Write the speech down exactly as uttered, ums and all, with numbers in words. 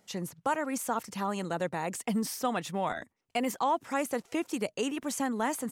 buttery soft Italian leather bags, and so much more. And is all priced at fifty to eighty percent less than